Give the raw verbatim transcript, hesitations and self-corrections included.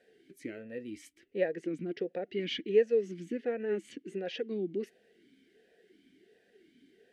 Specjalny list. Jak zaznaczył papież, Jezus wzywa nas z naszego ubóstwa